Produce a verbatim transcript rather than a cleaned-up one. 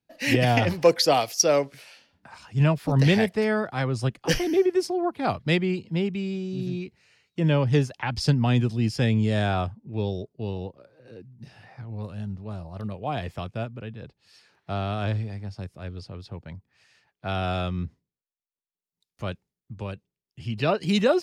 yeah. and books off. So, you know, for a minute heck? there, I was like, okay, maybe this will work out. Maybe, maybe, mm-hmm. you know, his absent-mindedly saying, yeah, we'll, we'll, uh, will end well. I don't know why I thought that, but I did. Uh, I, I guess I, I was, I was hoping. Um, but, but he does, he does